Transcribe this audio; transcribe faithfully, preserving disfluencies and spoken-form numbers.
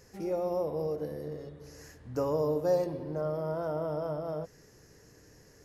fiore dove nasce